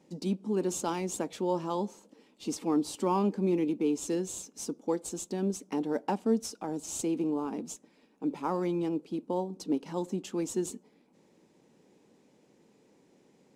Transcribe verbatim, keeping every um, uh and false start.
to depoliticize sexual health. She's formed strong community bases, support systems, and her efforts are saving lives, empowering young people to make healthy choices